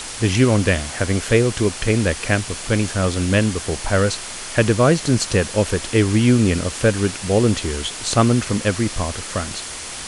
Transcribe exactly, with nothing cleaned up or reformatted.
The Girondins, having failed to obtain their camp of twenty thousand men before Paris, had devised instead of it a reunion of Federate volunteers summoned from every part of France.